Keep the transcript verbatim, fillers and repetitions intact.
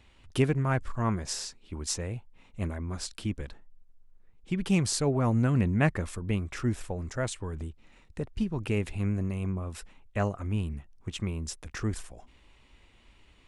"Given my promise," he would say, "and I must keep it." He became so well known in Mecca for being truthful and trustworthy that people gave him the name of El Amin, which means the truthful.